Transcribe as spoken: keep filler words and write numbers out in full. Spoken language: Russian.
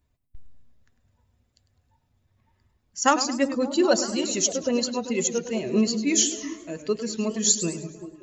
Сам себе крутила, сидишь и что-то не смотришь, что ты не спишь, то ты смотришь сны.